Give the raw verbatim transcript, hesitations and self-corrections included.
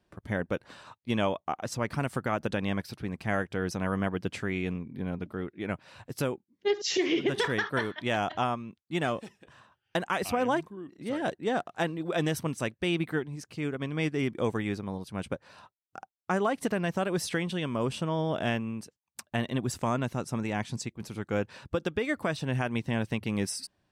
prepared. But, you know, so I kind of forgot the dynamics between the characters, and I remembered the tree and, you know, the Groot, you know. So the tree, the tree, Groot, yeah. Um, you know, and I so I, I like, Groot. yeah, Sorry. yeah. And and this one's like baby Groot, and he's cute. I mean, maybe they overuse him a little too much, but I liked it, and I thought it was strangely emotional, and and and it was fun. I thought some of the action sequences were good. But the bigger question it had me kind of thinking is,